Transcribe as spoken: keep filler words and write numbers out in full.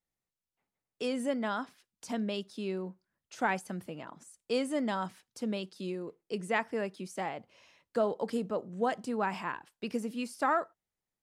is enough to make you try something else, is enough to make you, exactly like you said, go, okay, but what do I have? Because if you start